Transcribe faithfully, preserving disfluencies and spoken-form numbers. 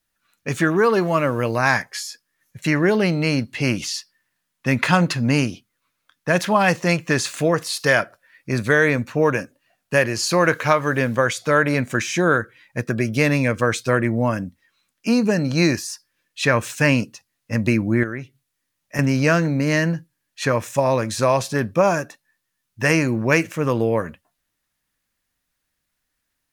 If you really want to relax, if you really need peace, then come to me. That's why I think this fourth step is very important. That is sort of covered in verse thirty and for sure at the beginning of verse thirty-one. Even youths shall faint and be weary, and the young men shall fall exhausted, but they who wait for the Lord